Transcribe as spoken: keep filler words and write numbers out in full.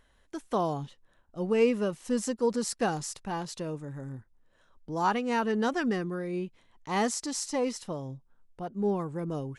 The thought, a wave of physical disgust passed over her, blotting out another memory as distasteful but more remote.